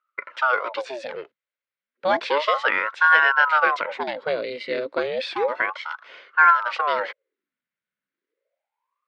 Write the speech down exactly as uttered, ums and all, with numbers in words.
这这期节目，因为提示词语接下来在这的讲述里会有一些关于性的问题，而你的身边有